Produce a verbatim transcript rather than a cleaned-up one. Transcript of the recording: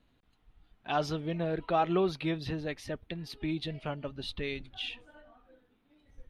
As a winner, Carlos gives his acceptance speech in front of the stage.